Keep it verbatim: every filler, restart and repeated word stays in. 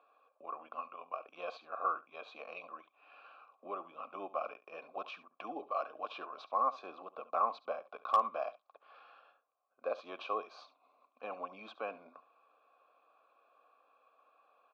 What are we going to do about it? Yes, you're hurt. Yes, you're angry. What are we going to do about it? And what you do about it, what your response is, what the bounce back, the comeback, that's your choice. And when you spend